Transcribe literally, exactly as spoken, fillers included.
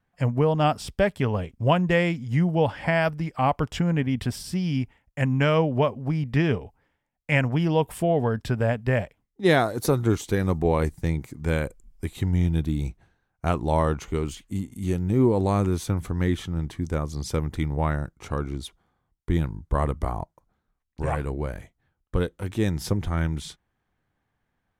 and will not speculate. One day you will have the opportunity to see and know what we do, and we look forward to that day. Yeah, it's understandable, I think, that the community at large goes, you knew a lot of this information in two thousand seventeen. Why aren't charges being brought about right yeah. away? But again, sometimes